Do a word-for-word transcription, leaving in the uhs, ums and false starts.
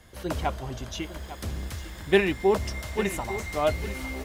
संख्या पहुंची bureau report Odisha Bhaskar.